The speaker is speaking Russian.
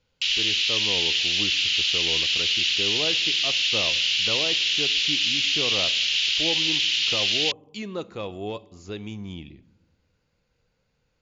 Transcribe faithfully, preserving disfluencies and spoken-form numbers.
перестановок в высших эшелонах российской власти осталось. Давайте все-таки еще раз вспомним, кого и на кого заменили.